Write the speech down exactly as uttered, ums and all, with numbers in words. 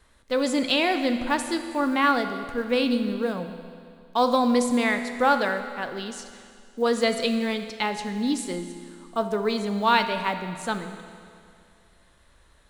There was an air of impressive formality pervading the room, although Miss Merrick's brother, at least, was as ignorant as her nieces of the reason why they had been summoned.